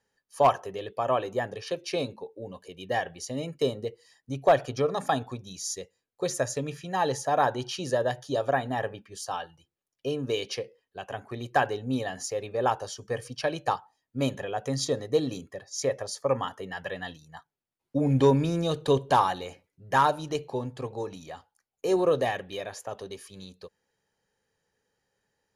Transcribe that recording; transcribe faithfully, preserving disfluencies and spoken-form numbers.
Forte delle parole di Andrei Shevchenko, uno che di derby se ne intende, di qualche giorno fa in cui disse: questa semifinale sarà decisa da chi avrà i nervi più saldi. E invece la tranquillità del Milan si è rivelata superficialità, mentre la tensione dell'Inter si è trasformata in adrenalina. Un dominio totale, Davide contro Golia. Euroderby era stato definito.